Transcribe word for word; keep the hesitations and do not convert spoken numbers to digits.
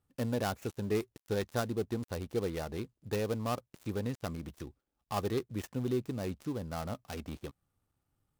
എന്ന രാക്ഷസന്റെ സ്വേച്ഛാധിപത്യം സഹിക്കവയ്യാതെ ദേവന്മാർ ശിവനെ സമീപിച്ചു. അവരെ വിഷ്ണുവിലേക്ക് നയിച്ചുവെന്നാണ് ഐതിഹ്യം.